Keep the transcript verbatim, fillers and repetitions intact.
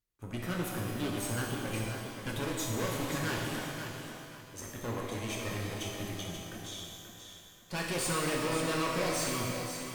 Publicado w Kandylu Senatu Peru na to rok złoty Kanady. Zapytał kiedyś Peru, czy kiedyś. Takie są reguły demokracji.